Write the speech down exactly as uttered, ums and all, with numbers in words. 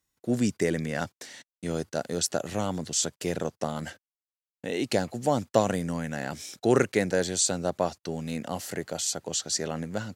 kuvitelmia, joita, joista Raamatussa kerrotaan ikään kuin vaan tarinoina ja korkeinta, jos jossain tapahtuu, niin Afrikassa, koska siellä on niin vähän